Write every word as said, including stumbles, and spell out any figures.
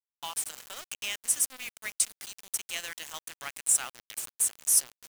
off the hook, and this is where we bring two people together to help them reconcile their differences. So